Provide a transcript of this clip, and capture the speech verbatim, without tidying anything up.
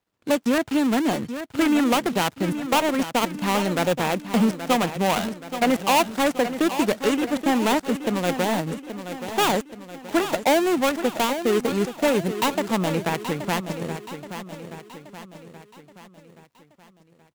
Like European women, premium luggage options, buttery soft Italian leather bags, and so much more. And it's all priced at fifty to eighty percent less than similar brands. Plus, Quince only works with factories that use safe and ethical manufacturing practices.